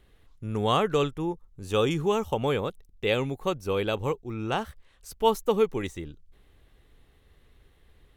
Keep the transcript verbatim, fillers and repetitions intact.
নোৱাৰ দলটো জয়ী হোৱাৰ সময়ত তেওঁৰ মুখত জয়লাভৰ উল্লাস স্পষ্ট হৈ পৰিছিল